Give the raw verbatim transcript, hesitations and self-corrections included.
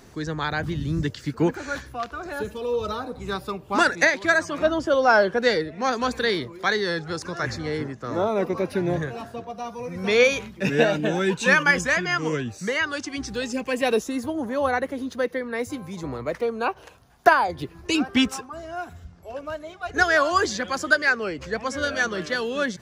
Coisa maravilhosa que ficou. A única coisa que falta é o resto. Você falou o horário, que já são quatro. Mano, é, que horas são? Cadê um celular? Cadê? Mostra aí. Para de ver os contatinhos aí, Vitão. Não, não é contatinho não. Era só pra dar uma valorizada. Meia-noite é, mas é mesmo. Meia-noite e vinte e dois. E rapaziada, vocês vão ver o horário que a gente vai terminar esse vídeo, mano. Vai terminar tarde. Tem pizza. Amanhã. Ou, mas nem vai. Não, é hoje. Já passou da meia-noite. Já passou da meia-noite. É hoje.